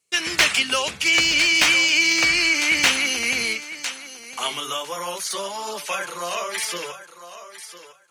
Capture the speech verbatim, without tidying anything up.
जिंदगी की I'm a lover also, fighter also.